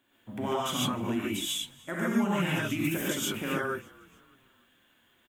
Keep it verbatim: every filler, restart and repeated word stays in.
blocks on police. Everyone has defects of character.